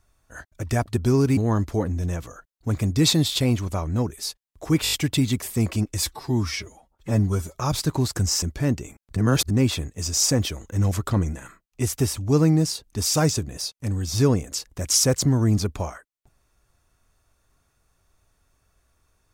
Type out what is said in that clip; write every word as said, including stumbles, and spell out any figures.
Adaptability more important than ever. When conditions change without notice, quick strategic thinking is crucial. And with obstacles consistently impending, determination is essential in overcoming them. It's this willingness, decisiveness, and resilience that sets Marines apart.